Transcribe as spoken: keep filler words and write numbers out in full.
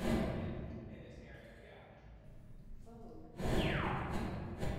In this area, yeah. Oh.